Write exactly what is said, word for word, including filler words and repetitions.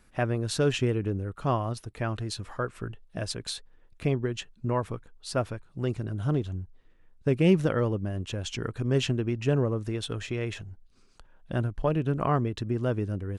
having associated in their cause the counties of Hertford, Essex, Cambridge, Norfolk, Suffolk, Lincoln, and Huntingdon, they gave the Earl of Manchester a commission to be general of the association, and appointed an army to be levied under